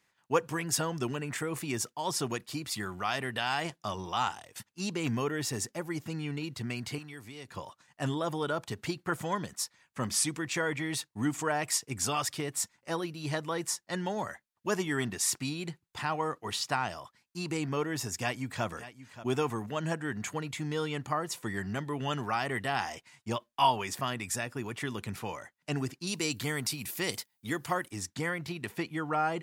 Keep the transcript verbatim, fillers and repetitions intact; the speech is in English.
What brings home the winning trophy is also what keeps your ride or die alive. eBay Motors has everything you need to maintain your vehicle and level it up to peak performance, from superchargers, roof racks, exhaust kits, L E D headlights, and more. Whether you're into speed, power, or style, eBay Motors has got you covered. Got you covered. With over one hundred twenty-two million parts for your number one ride or die, you'll always find exactly what you're looking for. And with eBay Guaranteed Fit, your part is guaranteed to fit your ride